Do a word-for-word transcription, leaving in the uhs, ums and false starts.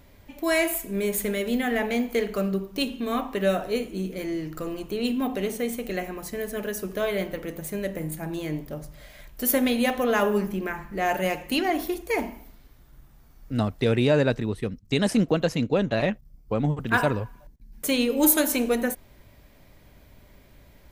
Después me, se me vino a la mente el conductismo pero, y el cognitivismo, pero eso dice que las emociones son resultado de la interpretación de pensamientos. Entonces me iría por la última. ¿La reactiva dijiste? No, teoría de la atribución. Tiene cincuenta cincuenta, ¿eh? Podemos utilizarlo. Ah, sí, uso el cincuenta cincuenta.